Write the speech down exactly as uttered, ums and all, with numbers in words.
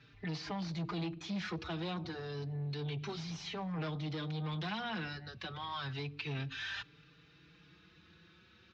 le sens du collectif au travers de, de mes positions lors du dernier mandat, euh, notamment avec... Euh,